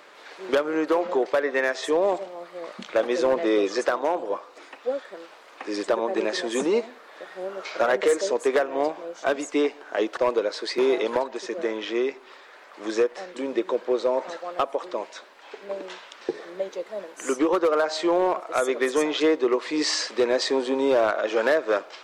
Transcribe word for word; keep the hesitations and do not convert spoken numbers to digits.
Bienvenue donc au Palais des Nations, la maison des États membres, des États membres des Nations Unies, dans laquelle sont également invités à y prendre de l'associé et membres de cette D N G. Vous êtes l'une des composantes importantes. Le Bureau de relations avec les O N G de l'Office des Nations Unies à Genève